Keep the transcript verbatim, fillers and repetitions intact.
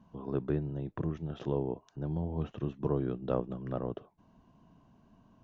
Глибинне й пружне слово, немов гостру зброю, дав нам народ.